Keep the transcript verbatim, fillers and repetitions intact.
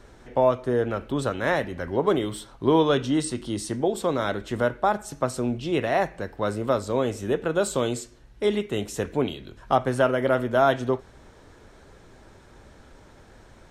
Repórter Natuza Neri, da Globo News. Lula disse que se Bolsonaro tiver participação direta com as invasões e depredações, ele tem que ser punido. Apesar da gravidade do